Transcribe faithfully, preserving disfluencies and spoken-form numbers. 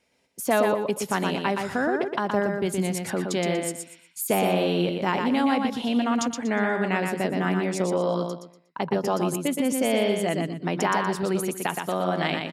So, so it's, it's funny. funny. I've, I've heard, heard other business coaches say that, you know, I became an entrepreneur when I was about nine years old. I built all these businesses and my dad was really successful and I